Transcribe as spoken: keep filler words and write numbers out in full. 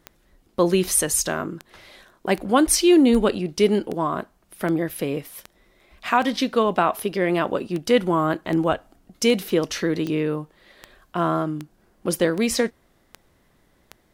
belief system. Like, once you knew what you didn't want from your faith, how did you go about figuring out what you did want and what did feel true to you? Um, was there research?